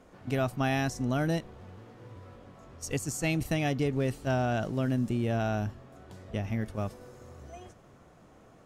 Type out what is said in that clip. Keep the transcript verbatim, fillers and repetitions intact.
get off my ass and learn it. It's, it's the same thing I did with uh, learning the, uh, yeah, Hangar twelve.